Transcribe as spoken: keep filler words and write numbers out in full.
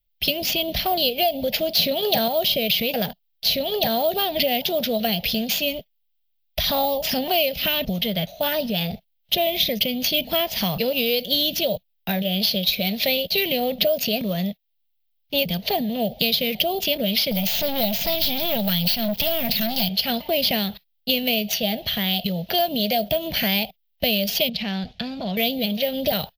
平心汤里认不出琼瑶是谁了。琼瑶望着住处外平心涛曾为他布置的花园，真是珍稀花草由于依旧，而人事全非，拘留周杰伦。你的愤怒也是周杰伦式的四月三十日晚上第二场演唱会上，因为前排有歌迷的灯牌被现场安保人员扔掉，